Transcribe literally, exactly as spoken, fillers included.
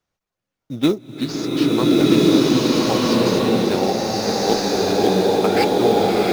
deux BIS chemin de la Médie, trente-six, zéro zéro zéro H.